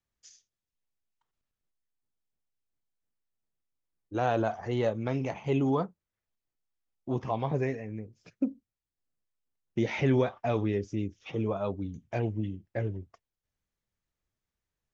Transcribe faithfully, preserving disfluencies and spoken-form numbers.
لا لا، هي مانجا حلوه وطعمها زي الاناناس. هي حلوه قوي يا سيف، حلوه قوي قوي قوي.